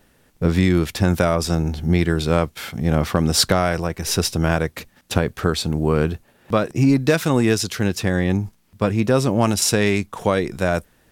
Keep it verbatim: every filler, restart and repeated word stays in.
a view of ten thousand meters up, you know, from the sky like a systematic type person would. But he definitely is a Trinitarian, but he doesn't want to say quite that